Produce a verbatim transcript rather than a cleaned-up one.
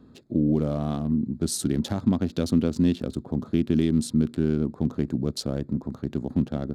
oder bis zu dem Tag mache ich das und das nicht, also konkrete Lebensmittel, konkrete Uhrzeiten, konkrete Wochentage.